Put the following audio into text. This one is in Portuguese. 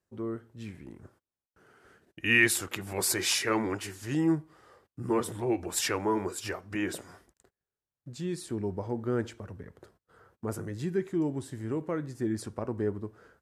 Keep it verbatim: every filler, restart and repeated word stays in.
odor de vinho. Isso que vocês chamam de vinho, nós lobos chamamos de abismo, disse o lobo arrogante para o bêbado. Mas à medida que o lobo se virou para dizer isso para o bêbado,